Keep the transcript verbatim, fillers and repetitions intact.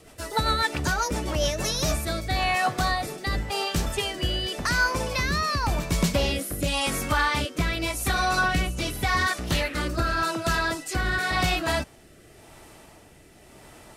Log, oh really? So there was nothing to eat. Oh no! This is why dinosaurs disappeared a long, long time ago.